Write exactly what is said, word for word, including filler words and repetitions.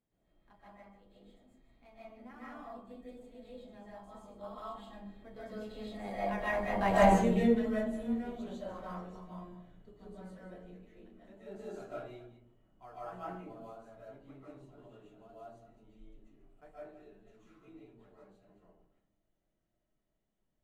applications. And now digitization is a possible option for those patients that are read by Sjögren's syndrome, which does not respond to conservative treatment. In this study, our finding was that Sjögren's solution was indeed effective in treating Sjögren's syndrome.